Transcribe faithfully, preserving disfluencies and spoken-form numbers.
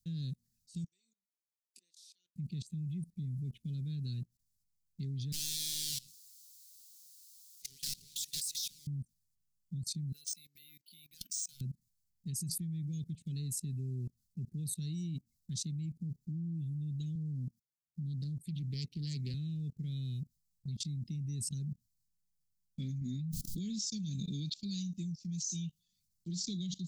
É, sou meio chato em questão de filme, vou te falar a verdade. Eu já... Eu já gosto de assistir uns, uns filmes assim, meio que engraçados. Esses filmes igual que eu te falei, esse do, do Poço aí, achei meio confuso, não dá um, não dá um feedback legal pra, pra gente entender, sabe? Aham. Uhum. Por isso, mano, eu vou te falar, hein, tem um filme assim... Por isso que eu gosto do